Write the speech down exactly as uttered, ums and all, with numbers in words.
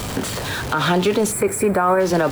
one hundred sixty dollars in a